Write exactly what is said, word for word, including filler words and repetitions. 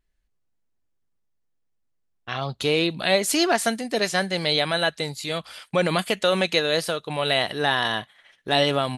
Ah, ok. Eh, sí, bastante interesante, me llama la atención. Bueno, más que todo me quedó eso, como la, la, la de bambú.